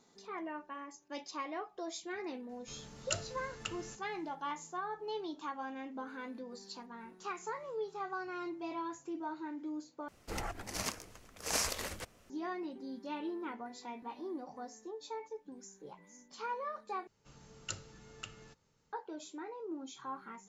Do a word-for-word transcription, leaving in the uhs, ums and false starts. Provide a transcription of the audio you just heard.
کلاغ است و کلاغ دشمن موش. هیچ وقت گوسفند و قصاب نمی توانند با هم دوست شوند. کسانی می توانند به راستی با هم دوست باشند زیان دیگری نباشد و این نخستین شرط دوستی است. کلاغ جواب دشمن موش ها هست.